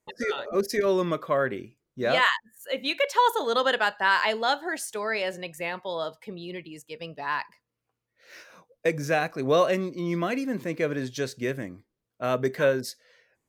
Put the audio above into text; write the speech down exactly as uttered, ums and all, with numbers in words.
Osceola McCarty. Yeah. Yes. If you could tell us a little bit about that. I love her story as an example of communities giving back. Exactly. Well, and you might even think of it as just giving, uh, because